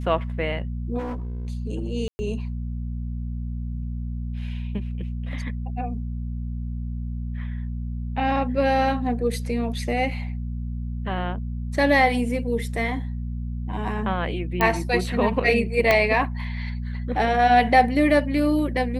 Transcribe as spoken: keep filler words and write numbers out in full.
Software. Okay अब अ, मैं पूछती हूँ आपसे। हाँ चलो यार इजी पूछते हैं। हाँ, इजी इजी लास्ट क्वेश्चन पूछो। आपका इजी रहेगा। W W W